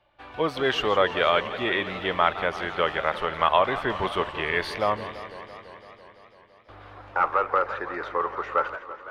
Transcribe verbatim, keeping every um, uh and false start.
عضو شورای عالی علمی مرکز دایره المعارف بزرگ اسلامی. اول باید خیلی اصفار و خوشبخت